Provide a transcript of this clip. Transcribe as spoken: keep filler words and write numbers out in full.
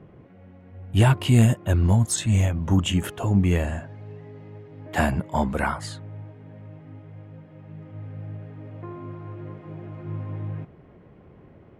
Jakie emocje budzi w tobie ten obraz?